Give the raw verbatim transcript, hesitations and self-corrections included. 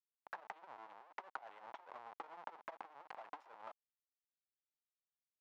कार्यांची अनुकरण करपाक पाटी सरना.